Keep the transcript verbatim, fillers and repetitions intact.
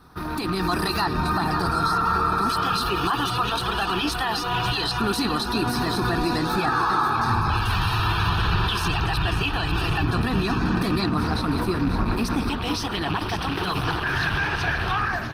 Tenemos regalos para todos. Pósters firmados por los protagonistas y exclusivos kits de supervivencia. Y si habrás perdido entre tanto premio, tenemos la solución. Este G P S de la marca TomTom.